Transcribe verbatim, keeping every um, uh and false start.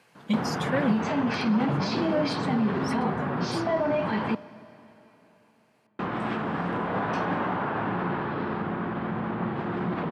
It's true.